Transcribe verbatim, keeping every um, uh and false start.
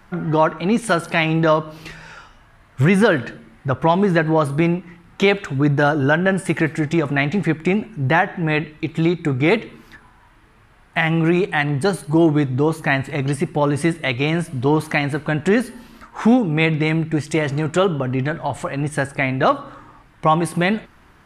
got any such kind of result. The promise that was been kept with the London Secret Treaty of nineteen fifteen, that made Italy to get angry and just go with those kinds of aggressive policies against those kinds of countries who made them to stay as neutral but did not offer any such kind of promisement.